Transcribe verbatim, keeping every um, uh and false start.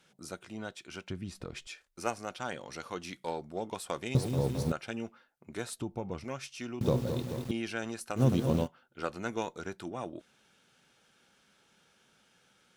zaklinać rzeczywistość. Zaznaczają, że chodzi o błogosławieństwo w znaczeniu gestu pobożności ludowej i że nie stanowi ono żadnego rytuału.